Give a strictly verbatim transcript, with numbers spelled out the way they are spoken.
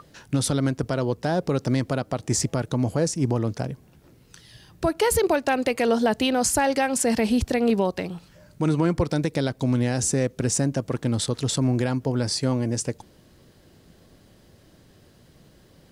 no solamente para votar, pero también para participar como juez y voluntario. ¿Por qué es importante que los latinos salgan, se registren y voten? Bueno, es muy importante que la comunidad se presente porque nosotros somos una gran población en este